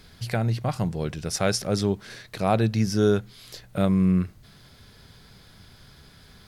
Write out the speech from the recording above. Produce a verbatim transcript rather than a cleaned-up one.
ich gar nicht machen wollte. Das heißt also, gerade diese ähm,